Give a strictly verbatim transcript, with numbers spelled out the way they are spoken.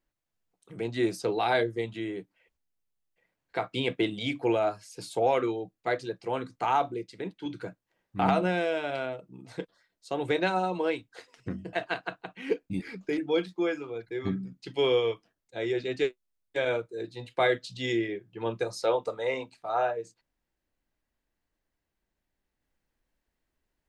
Vende celular, vende capinha, película, acessório, parte eletrônica, tablet, vende tudo, cara. Tá hum. na... Só não vende a mãe. Hum. Tem um monte de coisa, mano. Tem, hum. Tipo, aí a gente, a gente parte de, de manutenção também, que faz.